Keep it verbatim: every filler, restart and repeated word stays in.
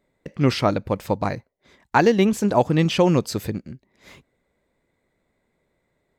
Nuschallepod vorbei. Alle Links sind auch in den Shownotes zu finden.